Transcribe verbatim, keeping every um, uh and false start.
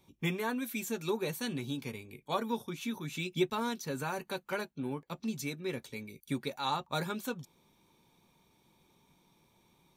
निन्यानवे फीसद लोग ऐसा नहीं करेंगे और वो खुशी खुशी ये पांच हजार का कड़क नोट अपनी जेब में रख लेंगे, क्योंकि आप और हम सब